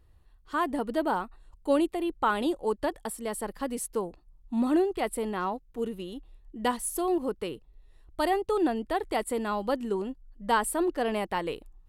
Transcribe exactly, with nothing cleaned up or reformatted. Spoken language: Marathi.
हा धबधबा कोणीतरी पाणी ओतत असल्यासारखा दिसतो म्हणून त्याचे नाव पूर्वी 'दाःसोंग' होते परंतु नंतर त्याचे नाव बदलून 'दासम' करण्यात आले.